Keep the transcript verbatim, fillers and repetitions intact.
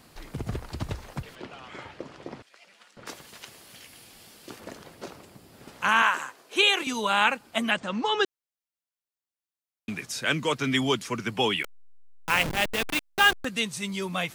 Ah, here you are, and at the moment... And gotten the wood for the bow. I had every confidence in you, my friend.